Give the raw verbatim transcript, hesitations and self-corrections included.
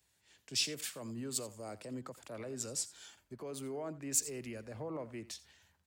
to shift from use of uh, chemical fertilizers, because we want this area, the whole of it,